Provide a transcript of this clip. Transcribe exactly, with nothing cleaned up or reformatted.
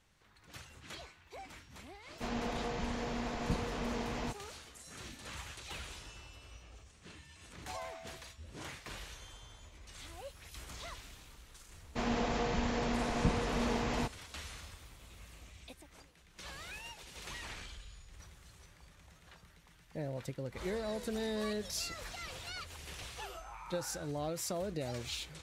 And we'll take a look at your ultimate. Just a lot of solid damage.